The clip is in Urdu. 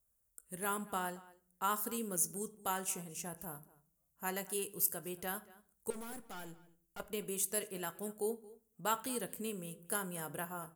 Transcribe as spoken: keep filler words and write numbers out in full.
رامپال آخری مضبوط پال شہنشاہ تھا، حالانکہ اس کا بیٹا کمار پال اپنے بیشتر علاقوں کو باقی رکھنے میں کامیاب رہا۔